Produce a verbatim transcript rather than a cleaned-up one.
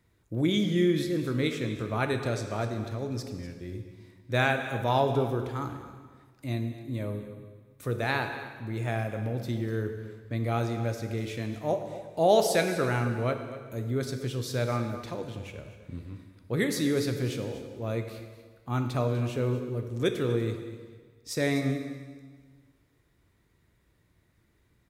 We use information provided to us by the intelligence community that evolved over time. And, you know, for that, we had a multi-year Benghazi investigation, all, all centered around what a U S official said on a television show. Mm-hmm. Well, here's a U S official, like, on a television show, like, literally saying,